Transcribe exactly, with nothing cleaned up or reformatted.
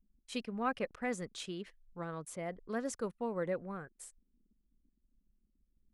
"She can walk at present, Chief," Ronald said. "Let us go forward at once."